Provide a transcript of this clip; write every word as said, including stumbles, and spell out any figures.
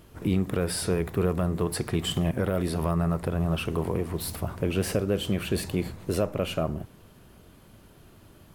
imprez, które będą cyklicznie realizowane na terenie naszego województwa. Także serdecznie wszystkich zapraszamy.